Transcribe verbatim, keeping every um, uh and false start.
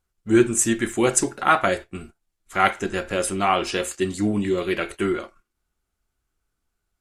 Würden Sie bevorzugt arbeiten?, fragte der Personalchef den Junior-Redakteur.